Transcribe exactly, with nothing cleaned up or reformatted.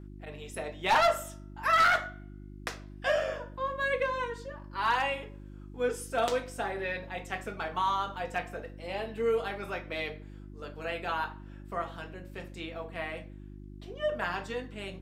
And he said, yes! Ah! Oh my gosh! I was so excited. I texted my mom, I texted Andrew. I was like, babe, look what I got for one hundred fifty, okay? Can you imagine paying